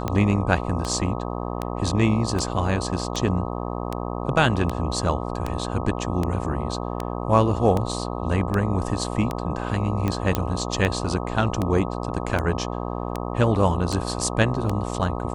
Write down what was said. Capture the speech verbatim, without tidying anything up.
leaning back in the seat, his knees as high as his chin, abandoned himself to his habitual reveries, while the horse, labouring with his feet and hanging his head on his chest as a counterweight to the carriage, held on as if suspended on the flank of